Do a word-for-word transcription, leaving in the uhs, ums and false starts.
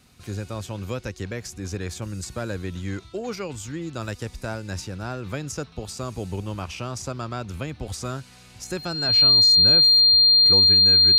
Les intentions de vote à Québec, si des élections municipales avaient lieu aujourd'hui dans la capitale nationale. vingt-sept pour cent pour Bruno Marchand, Sam Hamad vingt pour cent, Stéphane Lachance neuf pour cent, Claude Villeneuve huit